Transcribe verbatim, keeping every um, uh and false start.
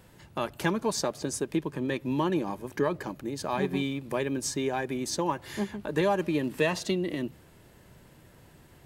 uh, chemical substance that people can make money off of, drug companies, mm-hmm. I V, vitamin C, I V, so on. Mm-hmm. uh, they ought to be investing in